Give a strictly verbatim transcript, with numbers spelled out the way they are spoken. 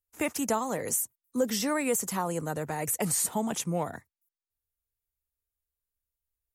fifty dollars. Luxurious Italian leather bags, and so much more.